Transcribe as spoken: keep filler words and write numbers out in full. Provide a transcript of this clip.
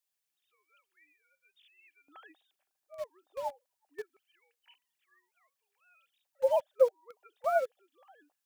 so that we uh, achieve a nice uh, result in the future throughout the last. Also, with the class design,